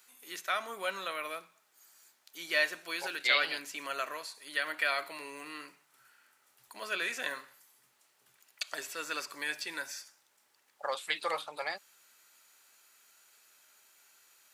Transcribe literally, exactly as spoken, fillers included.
Y estaba muy bueno, la verdad. Y ya ese pollo okay. se lo echaba yo encima al arroz. Y ya me quedaba como un... ¿Cómo se le dice? Estas de las comidas chinas. ¿Arroz frito, arroz cantonés?